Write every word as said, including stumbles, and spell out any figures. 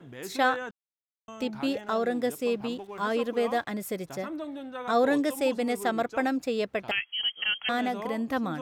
ഷാ തിബ്ബി ഔറംഗസേബി ആയുർവേദ അനുസരിച്ച് ഔറംഗസേബിന് സമർപ്പണം ചെയ്യപ്പെട്ട പ്രധാന ഗ്രന്ഥമാണ്.